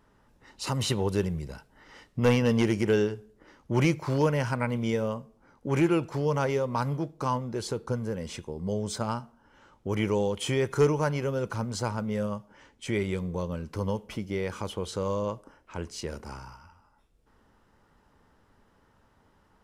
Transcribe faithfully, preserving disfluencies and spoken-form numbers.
삼십오 절입니다. 너희는 이르기를 우리 구원의 하나님이여 우리를 구원하여 만국 가운데서 건져내시고 모으사 우리로 주의 거룩한 이름을 감사하며 주의 영광을 더 높이게 하소서 할지어다.